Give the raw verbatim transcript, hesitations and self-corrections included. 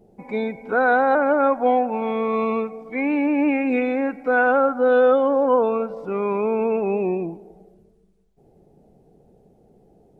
كتاب فيه تدرسون